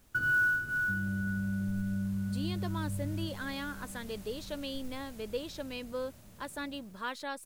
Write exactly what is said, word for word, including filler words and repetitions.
जीअं त मां सिंधी आहियां, असांजे देश में ई न विदेश में बि असांजी भाषा